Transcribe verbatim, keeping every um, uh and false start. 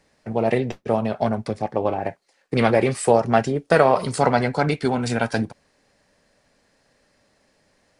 volare il drone o non puoi farlo volare. Quindi magari informati, però informati ancora di più quando si tratta di